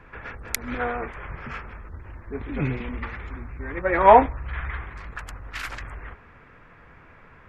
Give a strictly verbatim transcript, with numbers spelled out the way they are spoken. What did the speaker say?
And, uh, this is something. Anybody home?